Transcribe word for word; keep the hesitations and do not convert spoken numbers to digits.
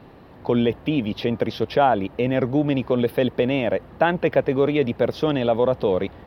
collettivi, centri sociali, energumeni con le felpe nere, tante categorie di persone e lavoratori